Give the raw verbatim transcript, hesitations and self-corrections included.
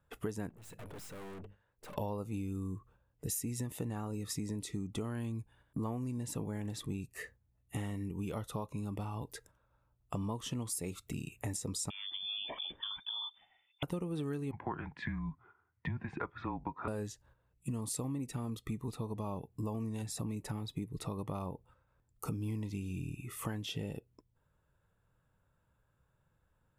to present this episode to all of you, the season finale of season two during Loneliness Awareness Week. And we are talking about emotional safety and some signs. I thought it was really important to do this episode because, you know, so many times people talk about loneliness. So many times people talk about community, friendship.